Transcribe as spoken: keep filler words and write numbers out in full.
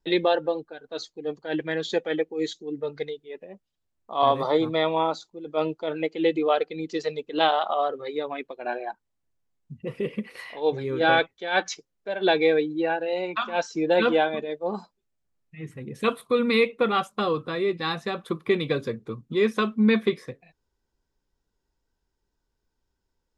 पहली बार बंक कर रहा था स्कूल में। पहले मैंने उससे पहले कोई स्कूल बंक नहीं किए थे। आ, अरे भाई हाँ। मैं वहाँ स्कूल बंक करने के लिए दीवार के नीचे से निकला और भैया वहीं पकड़ा गया। ओ ये होता भैया है। क्या छिक्कर लगे भैया रे, सब क्या सीधा सब किया मेरे को। नहीं, सही है। सब स्कूल में एक तो रास्ता होता है ये जहाँ से आप छुप के निकल सकते हो, ये सब में फिक्स है।